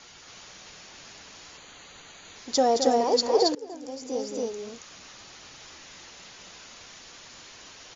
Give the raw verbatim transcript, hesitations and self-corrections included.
Джой, Джой, знаешь, когда у меня день рождения?